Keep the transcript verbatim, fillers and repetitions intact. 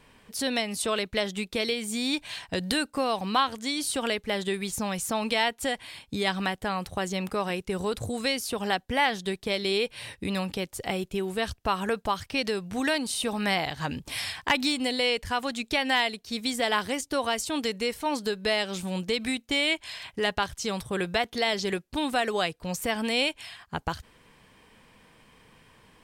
Semaine sur les plages du Calaisis, deux corps mardi sur les plages de Huisson et Sangatte. Hier matin, un troisième corps a été retrouvé sur la plage de Calais. Une enquête a été ouverte par le parquet de Boulogne-sur-Mer. À Guînes, les travaux du canal qui visent à la restauration des défenses de berges vont débuter. La partie entre le Batelage et le Pont-Valois est concernée. À part